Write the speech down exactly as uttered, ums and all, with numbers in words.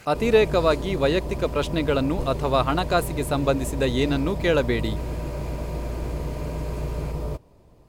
ಅತಿರೇಕವಾಗಿ ವೈಯಕ್ತಿಕ ಪ್ರಶ್ನೆಗಳನ್ನು ಅಥವಾ ಹಣಕಾಸಿಗೆ ಸಂಬಂಧಿಸಿದ ಏನನ್ನೂ ಕೇಳಬೇಡಿ.